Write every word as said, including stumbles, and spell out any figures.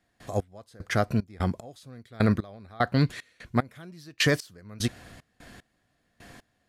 auf WhatsApp chatten, die haben auch so einen kleinen blauen Haken. Man kann diese Chats, wenn man sie